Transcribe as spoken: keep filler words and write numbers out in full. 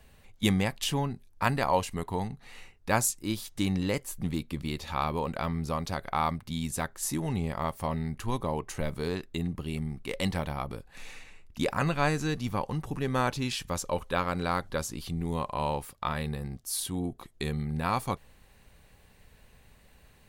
Ihr merkt schon an der Ausschmückung, dass ich den letzten Weg gewählt habe und am Sonntagabend die Saxonia von Thurgau Travel in Bremen geentert habe. Die Anreise, die war unproblematisch, was auch daran lag, dass ich nur auf einen Zug im Nahverkehr